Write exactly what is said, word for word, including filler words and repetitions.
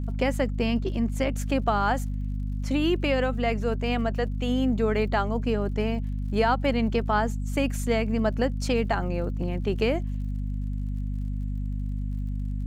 आप कह सकते हैं कि इंसेक्ट्स के पास थ्री पेयर ऑफ लेग्स होते हैं, मतलब तीन जोड़े टांगों के होते हैं, या फिर इनके पास सिक्स लेग्स मतलब छह टांगे होती हैं। ठीक है,